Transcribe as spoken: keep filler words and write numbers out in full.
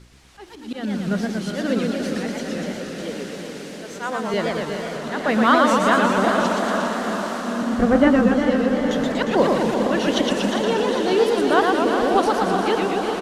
Офигенно. На собеседовании не искать себя. На самом деле. Я поймала себя на том, проводя собеседование, больше, чем я не задаю стандартный вопрос.